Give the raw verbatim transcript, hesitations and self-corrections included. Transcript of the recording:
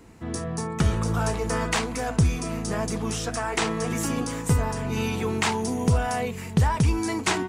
Di ko kaya natanggapin na di mo siya kayang alisin sa iyong buhay. Laging nandiyan